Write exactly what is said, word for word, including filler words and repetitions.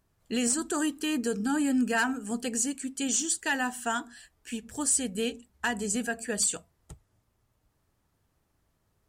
Les autorités de Neuengamme vont exécuter jusqu'à la fin puis procéder à des évacuations.